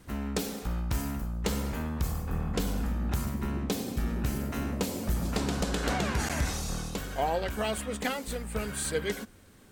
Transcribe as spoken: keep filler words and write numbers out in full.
All across Wisconsin from Civic